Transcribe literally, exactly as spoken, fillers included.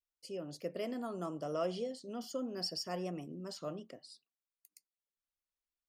Les organitzacions que prenen el nom de lògies no són necessàriament maçòniques.